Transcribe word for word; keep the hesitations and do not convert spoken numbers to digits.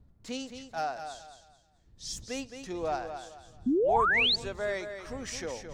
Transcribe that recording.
teach us, speak to us. Lord, these are very crucial